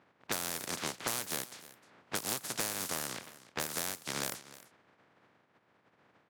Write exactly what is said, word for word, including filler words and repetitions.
dive into a project that looks at that environment, that vacuum there.